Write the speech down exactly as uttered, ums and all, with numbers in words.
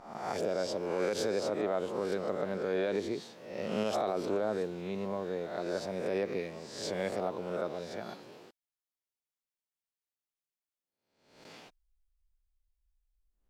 hasta volverse desactiva después del tratamiento de diálisis, eh, no está a la altura del mínimo de calidad sanitaria que, que se merece la comunidad valenciana.